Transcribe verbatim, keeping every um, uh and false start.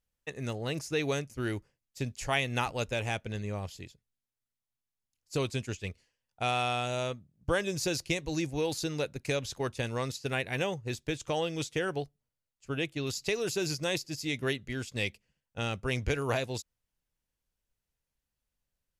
and the lengths they went through to try and not let that happen in the offseason. So it's interesting. Uh, Brendan says, can't believe Wilson let the Cubs score ten runs tonight. I know, his pitch calling was terrible. It's ridiculous. Taylor says it's nice to see a great beer snake uh, bring bitter rivals.